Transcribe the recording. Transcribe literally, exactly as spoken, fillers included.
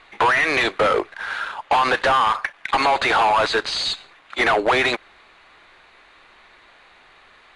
brand new boat on the dock, a multi-hull as it's, you know, waiting